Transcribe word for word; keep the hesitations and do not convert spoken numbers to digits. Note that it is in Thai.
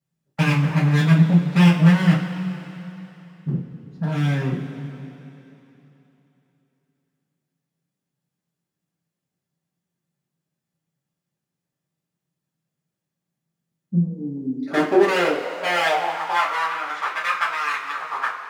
การทำงานมันคุ้มค่ามากใช่อืมเขาก็เลยใช่